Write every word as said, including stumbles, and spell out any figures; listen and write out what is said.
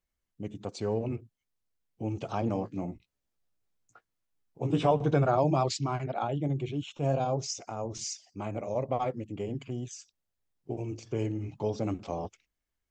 Meditation und Einordnung. Und ich halte den Raum aus meiner eigenen Geschichte heraus, aus meiner Arbeit mit den Game Keys und dem Goldenen Pfad.